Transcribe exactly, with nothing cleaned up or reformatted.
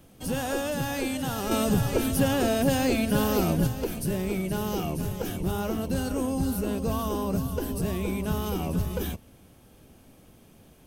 زينب زينب زينب مرد روزگار زينب